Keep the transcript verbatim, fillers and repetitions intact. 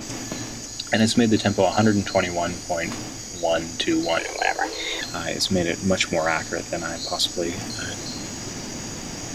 and it's made the tempo one hundred twenty-one point one two one, whatever. Uh, it's made it much more accurate than I possibly uh,